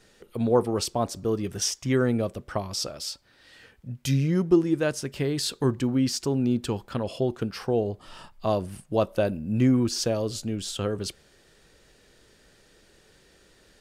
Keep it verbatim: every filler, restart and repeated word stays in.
more of a responsibility of the steering of the process. Do you believe that's the case, or do we still need to kind of hold control of what that new sales, new service?